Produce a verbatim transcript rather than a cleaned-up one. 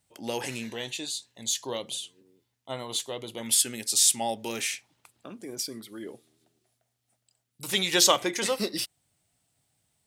low-hanging branches and scrubs. I don't know what a scrub is, but I'm assuming it's a small bush. I don't think this thing's real. The thing you just saw pictures of?